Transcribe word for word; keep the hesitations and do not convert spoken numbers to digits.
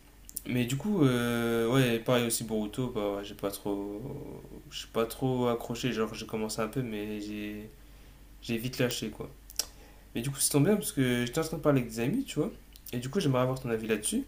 Mais du coup, euh, ouais, pareil aussi Boruto, bah, ouais, j'ai pas trop, j'ai pas trop accroché. Genre, j'ai commencé un peu, mais j'ai, j'ai vite lâché, quoi. Mais du coup, c'est tombé bien parce que j'étais en train de parler avec des amis, tu vois. Et du coup, j'aimerais avoir ton avis là-dessus.